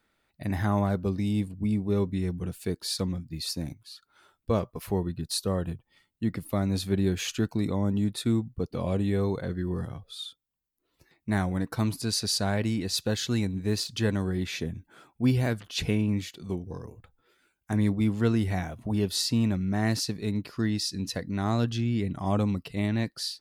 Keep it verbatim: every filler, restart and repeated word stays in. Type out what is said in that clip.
and how I believe we will be able to fix some of these things. But before we get started, you can find this video strictly on YouTube, but the audio everywhere else. Now, when it comes to society, especially in this generation, we have changed the world. I mean, we really have. We have seen a massive increase in technology and auto mechanics.